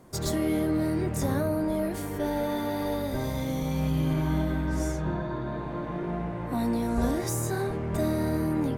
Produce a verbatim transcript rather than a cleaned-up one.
Streaming down your face when you lose something you